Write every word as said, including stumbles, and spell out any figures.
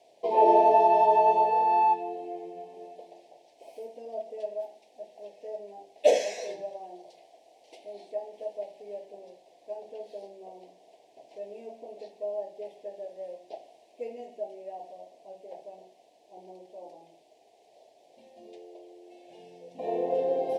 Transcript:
Tutta la terra fraterna e davanti, e canta per fia tua, canta il teu nome. Veniu contemplar la gesta de Déu, que n'és admirable el que fan amb els homes.